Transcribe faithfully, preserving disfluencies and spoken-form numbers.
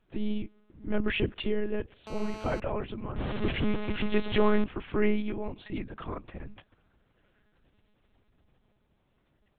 the membership tier that's only five dollars a month. If you if you just join for free, you won't see the content.